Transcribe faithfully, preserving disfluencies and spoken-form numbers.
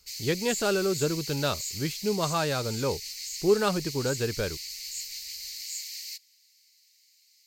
యజ్ఞశాలలో జరుగుతున్న విష్ణు మహాయాగంలో పూర్ణాహుతి కూడా జరిపారు.